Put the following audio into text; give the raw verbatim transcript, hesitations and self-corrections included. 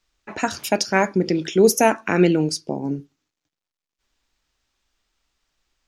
Pachtvertrag mit dem Kloster Amelungsborn.